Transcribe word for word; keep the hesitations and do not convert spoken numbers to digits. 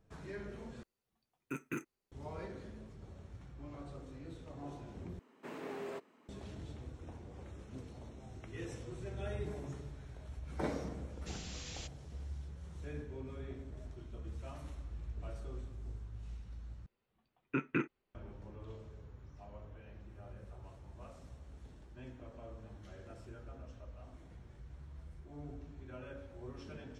Մենք կատարում ենք հայրենասիրական աշխատանք ու իրար հետ որոշել ենք